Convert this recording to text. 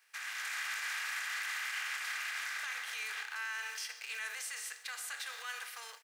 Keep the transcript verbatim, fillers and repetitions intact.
Thank you. And, you know, this is just such a wonderful